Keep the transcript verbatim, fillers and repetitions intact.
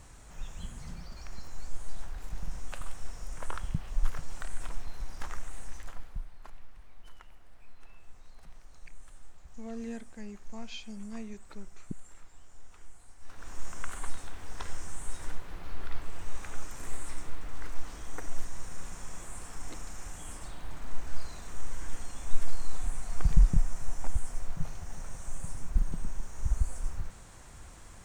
Валерка и Паша на ютуб.